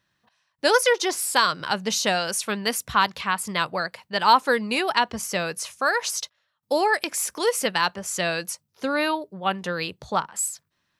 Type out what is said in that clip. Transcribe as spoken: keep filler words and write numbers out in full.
Those are just some of the shows from this podcast network that offer new episodes first or exclusive episodes through Wondery Plus.